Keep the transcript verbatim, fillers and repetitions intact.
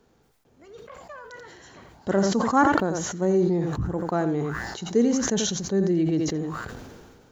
про сухарка своими руками четыреста шестой двигатель